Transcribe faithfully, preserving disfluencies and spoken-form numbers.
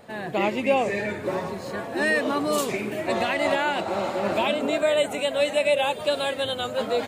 हाँसी दियो ए मामू गाड़ी राख गाड़ी नहीं बैठाई चिकन वही जगह राख क्यों नाड़ में नंबर देख